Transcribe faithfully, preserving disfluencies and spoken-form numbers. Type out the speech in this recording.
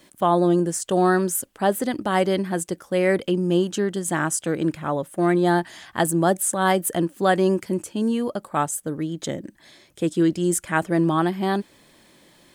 Following the storms, President Biden has declared a major disaster in California as mudslides and flooding continue across the region. K Q E D's Catherine Monahan.